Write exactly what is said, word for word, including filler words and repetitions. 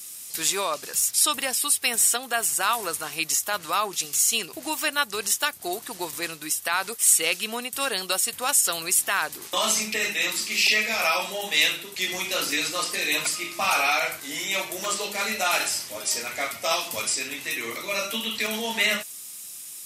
de obras. Sobre a suspensão das aulas na rede estadual de ensino, o governador destacou que o governo do estado segue monitorando a situação no estado. Nós entendemos que chegará o momento que muitas vezes nós teremos que parar em algumas localidades. Pode ser na capital, pode ser no interior. Agora tudo tem um momento.